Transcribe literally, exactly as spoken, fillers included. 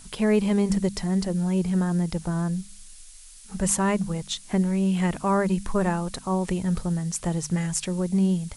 carried him into the tent and laid him on the divan, beside which Henry had already put out all the implements that his master would need.